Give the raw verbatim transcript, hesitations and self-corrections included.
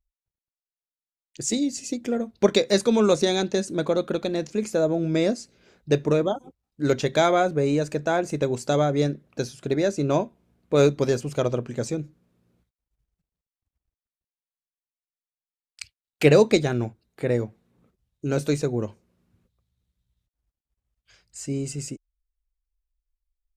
Sí, sí, sí, claro. Porque es como lo hacían antes, me acuerdo, creo que Netflix te daba un mes de prueba, lo checabas, veías qué tal, si te gustaba bien, te suscribías, si no, pues podías buscar otra aplicación. Creo que ya no, creo. No estoy seguro. Sí, sí, sí.